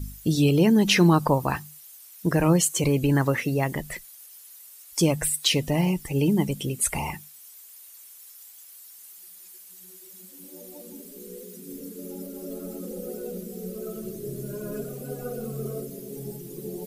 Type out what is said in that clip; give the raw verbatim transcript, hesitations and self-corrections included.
Елена Чумакова. «Гроздь рябиновых ягод». Текст читает Лина Ветлицкая.